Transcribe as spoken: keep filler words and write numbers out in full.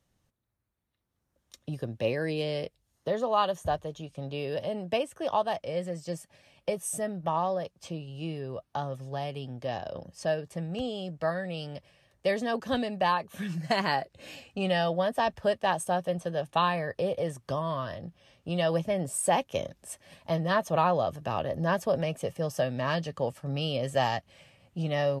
You can bury it. There's a lot of stuff that you can do. And basically all that is, is just, it's symbolic to you of letting go. So to me, burning, there's no coming back from that. You know, once I put that stuff into the fire, it is gone, you know, within seconds. And that's what I love about it. And that's what makes it feel so magical for me, is that, you know,